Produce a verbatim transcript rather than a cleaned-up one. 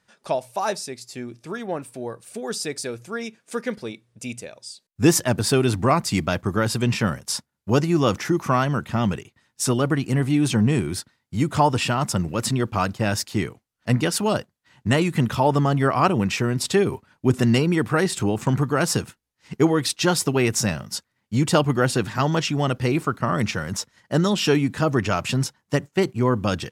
Call five six two, three one four, four six zero three for complete details. This episode is brought to you by Progressive Insurance. Whether you love true crime or comedy, celebrity interviews or news, you call the shots on what's in your podcast queue. And guess what? Now you can call them on your auto insurance too with the Name Your Price tool from Progressive. It works just the way it sounds. You tell Progressive how much you want to pay for car insurance, and they'll show you coverage options that fit your budget.